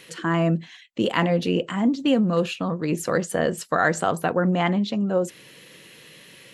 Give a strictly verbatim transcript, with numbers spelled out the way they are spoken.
time, the energy, and the emotional resources for ourselves that we're managing those